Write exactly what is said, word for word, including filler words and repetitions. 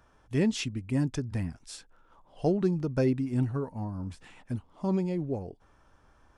Then she began to dance, holding the baby in her arms and humming a waltz.